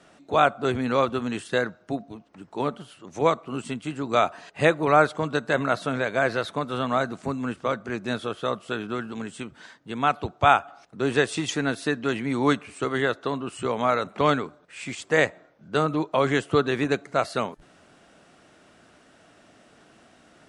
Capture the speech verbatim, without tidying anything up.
quatro de dois mil e nove do Ministério Público de Contas, voto no sentido de julgar regulares com determinações legais as contas anuais do Fundo Municipal de Previdência Social dos Servidores do município de Matupá, do exercício financeiro de dois mil e oito, sob a gestão do senhor Mário Antônio Xisté, dando ao gestor devida quitação.